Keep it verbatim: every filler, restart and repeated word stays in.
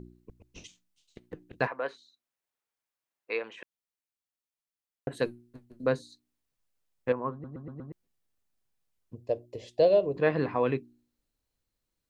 ترتاح بس، هي مش نفسك بس، فاهم قصدي؟ انت بتشتغل وتريح اللي حواليك.